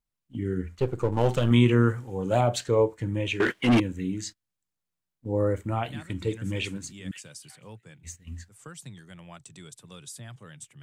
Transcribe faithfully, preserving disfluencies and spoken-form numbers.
Your typical multimeter or lab scope can measure any of these. Or if not, you can take the measurements. The E X S is open. These things. The first thing you're going to want to do is to load a sampler instrument.